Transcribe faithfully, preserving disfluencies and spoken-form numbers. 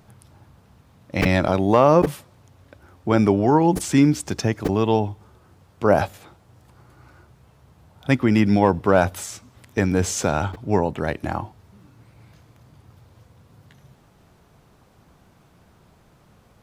And I love when the world seems to take a little breath. I think we need more breaths in this uh, world right now.